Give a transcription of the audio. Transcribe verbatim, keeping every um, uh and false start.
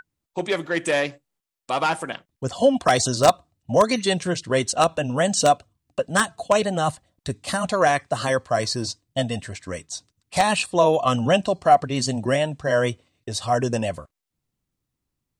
Hope you have a great day. Bye-bye for now. With home prices up, mortgage interest rates up, and rents up, but not quite enough to counteract the higher prices and interest rates. Cash flow on rental properties in Grand Prairie is harder than ever.